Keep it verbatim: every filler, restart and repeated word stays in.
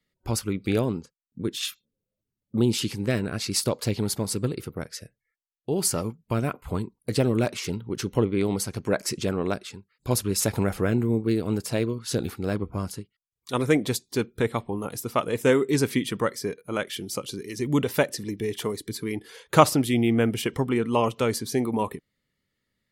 possibly beyond, which means she can then actually stop taking responsibility for Brexit. Also, by that point, a general election, which will probably be almost like a Brexit general election, possibly a second referendum will be on the table, certainly from the Labour Party. And I think just to pick up on that is the fact that if there is a future Brexit election such as it is, it would effectively be a choice between customs union membership, probably a large dose of single market